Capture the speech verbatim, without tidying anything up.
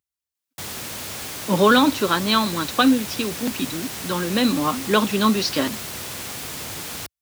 Roland tuera néanmoins trois multis au Pompidou dans le même mois lors d'une embuscade.